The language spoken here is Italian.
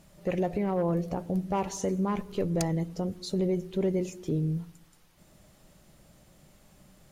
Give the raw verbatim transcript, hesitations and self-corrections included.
Per la prima volta comparse il marchio Benetton sulle vetture del team.